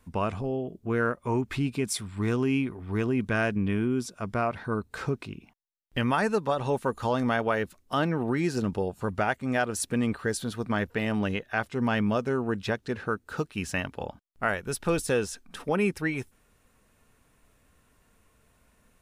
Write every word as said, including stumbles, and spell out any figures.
butthole where O P gets really, really bad news about her cookie. Am I the butthole for calling my wife unreasonable for backing out of spending Christmas with my family after my mother rejected her cookie sample? All right, this post has twenty-three